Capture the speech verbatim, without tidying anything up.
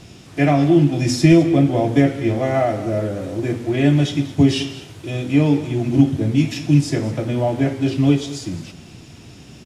Era aluno do liceu quando o Alberto ia lá a ler poemas e depois ele e um grupo de amigos conheceram também o Alberto nas noites de Sines.